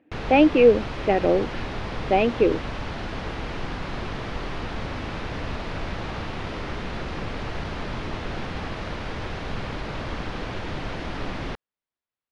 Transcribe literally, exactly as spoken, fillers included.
Thank you, said Oak. Thank you.